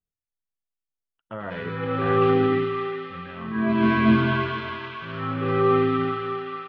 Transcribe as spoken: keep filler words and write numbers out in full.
All right, Ashley, and now.